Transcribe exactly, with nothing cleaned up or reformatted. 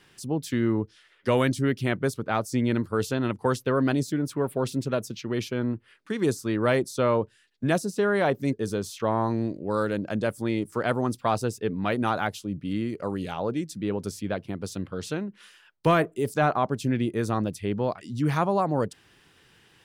possible to go into a campus without seeing it in person. And of course, there were many students who were forced into that situation previously, right? So necessary, I think, is a strong word. And, and definitely for everyone's process, it might not actually be a reality to be able to see that campus in person. But if that opportunity is on the table, you have a lot more